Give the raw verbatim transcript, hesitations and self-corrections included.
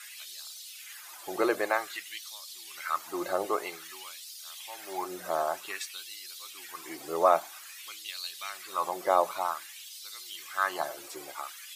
ผมก็เลยไปนั่งคิดวิเคราะห์ดูนะครับดูทั้งตัวเองด้วยหาข้อมูลหา case study แล้วก็ดูคนอื่นด้วยว่ามันมีอะไรบ้างที่เราต้องก้าวข้ามแล้วก็มีอยู่ห้าอย่างจริงๆนะครับ